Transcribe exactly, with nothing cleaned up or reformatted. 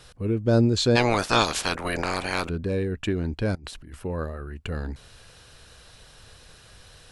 would have been the same with us had we not had a day or two in tents before our return.